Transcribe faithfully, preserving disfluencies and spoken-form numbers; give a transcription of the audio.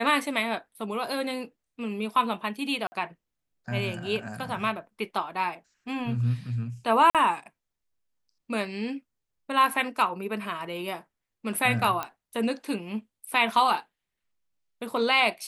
มากใช่ไหมแบบสมมุติว่าเออยังเหมือนมีความสัมพันธ์ที่ดีต่อกันอ่าอะไรอย่างนี้อ่าก็สามารถแบบติดต่อได้อืมอืมอืมแต่ว่าเหมือนเวลาแฟนเก่ามีปัญหาอะไรเงี้ยเหมือนแฟนเก่าอ่ะอ่าจะนึกถึงแฟนเขาอ่ะเป็นคนแรก